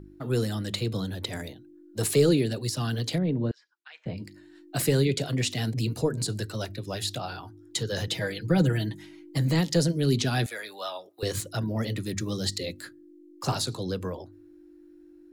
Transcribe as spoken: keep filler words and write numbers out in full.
not really on the table in Hatarian. The failure that we saw in Hatarian was, I think, a failure to understand the importance of the collective lifestyle to the Hatarian brethren, and that doesn't really jive very well with a more individualistic, classical liberal